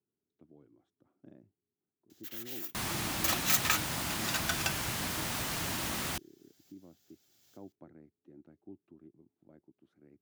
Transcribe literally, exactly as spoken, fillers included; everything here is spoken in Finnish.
voimasta. Ei. Kun sitä ei ollut. Kivasti kauppareittien tai kulttuurivaikutusreittien